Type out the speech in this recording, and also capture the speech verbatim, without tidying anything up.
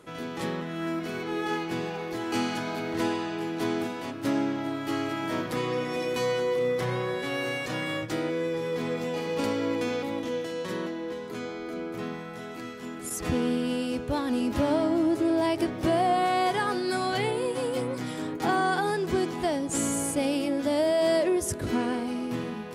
Sweet bonny boat, like a bird on the wing, on with the sailor's cry.